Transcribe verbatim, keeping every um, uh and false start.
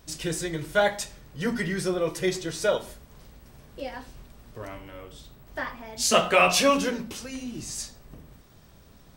kissing. In fact, you could use a little taste yourself. Yeah. Brown nose. Fat head. Suck up. Children, please.